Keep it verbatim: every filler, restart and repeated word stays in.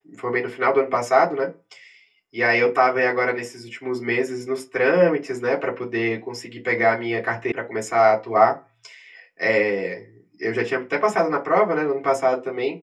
formei no final do ano passado, né? E aí eu tava aí agora nesses últimos meses nos trâmites, né, para poder conseguir pegar a minha carteira para começar a atuar. É, eu já tinha até passado na prova, né, no ano passado também.